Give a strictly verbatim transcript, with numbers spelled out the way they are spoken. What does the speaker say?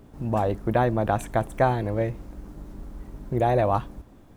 ใบกูได้มาดัสกัสก้านะเว้ยมึงได้อะไรวะ